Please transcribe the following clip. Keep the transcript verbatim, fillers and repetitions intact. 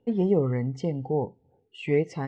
也有人见过学禅